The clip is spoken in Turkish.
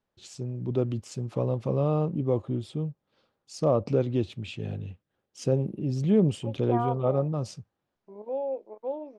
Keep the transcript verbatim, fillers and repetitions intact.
bitsin, bu da bitsin falan falan bir bakıyorsun saatler geçmiş yani. Sen izliyor musun Peki televizyon abi aran nasıl? ne, ne